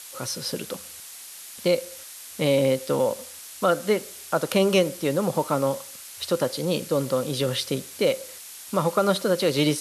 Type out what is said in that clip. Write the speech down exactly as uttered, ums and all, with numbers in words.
フォーカスすると。で、えーとまあ、であと権限っていうのも他の人たちにどんどん移譲していって、まあ、他の人たちが自律